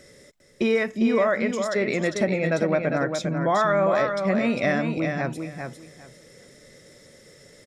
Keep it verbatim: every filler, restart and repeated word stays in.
If you if are you interested are in attending in another, attending webinar, another webinar tomorrow, tomorrow at ten a m, we have, we have